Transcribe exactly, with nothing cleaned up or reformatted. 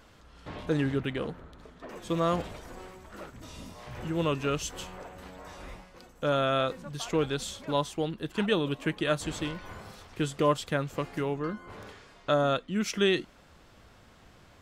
then you're good to go. So now you want to just uh, destroy this last one. It can be a little bit tricky, as you see, because guards can fuck you over. Uh, usually